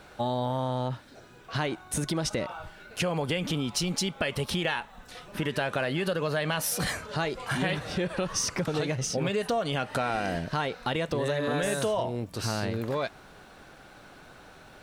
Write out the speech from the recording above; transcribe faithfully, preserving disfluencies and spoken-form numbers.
はい、続きまして今日も元気に一日一杯テキーラフィルターからゆうとでございますはい、はい、よろしくお願いします、はい、おめでとうにひゃっかいはい、ありがとうございます、ね、おめでとう、ほんとすごい、はい